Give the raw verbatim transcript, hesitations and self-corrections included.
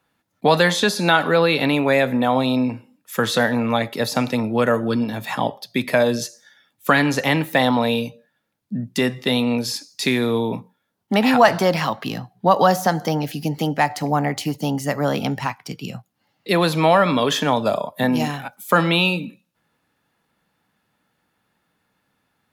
Well, there's just not really any way of knowing for certain, like if something would or wouldn't have helped, because friends and family did things to... Maybe help. What did help you? What was something, if you can think back to one or two things that really impacted you? It was more emotional though. And yeah. for me,